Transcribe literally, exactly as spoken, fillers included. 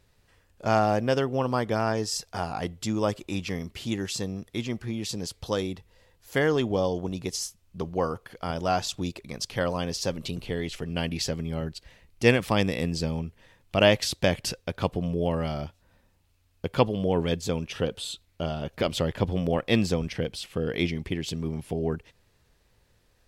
Uh, another one of my guys, uh, I do like Adrian Peterson. Adrian Peterson has played fairly well when he gets the work. Uh, last week against Carolina, seventeen carries for ninety-seven yards. Didn't find the end zone, but I expect a couple more, uh, a couple more red zone trips. Uh, I'm sorry, a couple more end zone trips for Adrian Peterson moving forward.